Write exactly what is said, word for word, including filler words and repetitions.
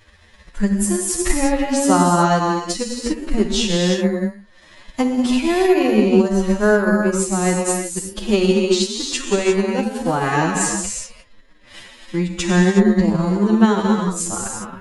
Princess Parizade took the pitcher, and carrying with her, besides the cage, the twig, and the flask, returned down the mountainside.